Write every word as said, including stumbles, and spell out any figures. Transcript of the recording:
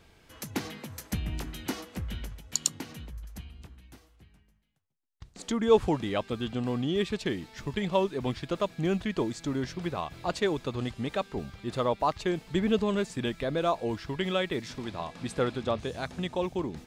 Studio four D আপনাদের জন্য নিয়ে এসেছে শুটিং হাউস এবং শীতাতাপ নিয়ন্ত্রিত স্টুডিও সুবিধা, আছে অত্যাধুনিক মেকআপ রুম, এছাড়াও পাচ্ছেন বিভিন্ন ধরনের সিনের ক্যামেরা ও শুটিং লাইটের সুবিধা। বিস্তারিত জানতে এখনই কল করুন।